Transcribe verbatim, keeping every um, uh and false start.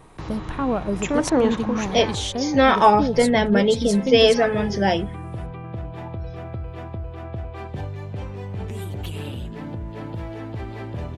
Their power over this brooding man is shown. It's not often that money can save someone's life.